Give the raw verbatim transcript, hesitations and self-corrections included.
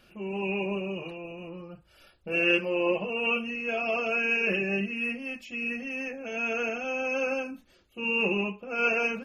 Demonia eicient super